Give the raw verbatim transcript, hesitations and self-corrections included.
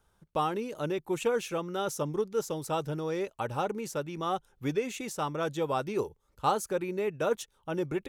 પાણી અને કુશળ શ્રમના સમૃદ્ધ સંસાધનોએ અઢારમી સદીમાં વિદેશી સામ્રાજ્યવાદીઓ, ખાસ કરીને ડચ અને બ્રિટિશ